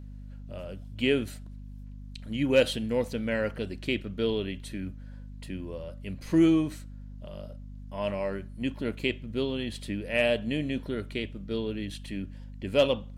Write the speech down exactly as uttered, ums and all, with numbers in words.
uh, give U S and North America the capability to to uh, improve uh, on our nuclear capabilities, to add new nuclear capabilities, to develop